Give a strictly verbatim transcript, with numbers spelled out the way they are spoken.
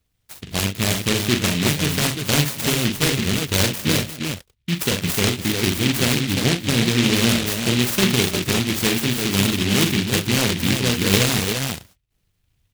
Podcast hosted by Michael Doctor Hospital and President Paul Smith. Each episode features insight you won't find anywhere else, from the simplest of conversations surrounding emerging technologies like A I.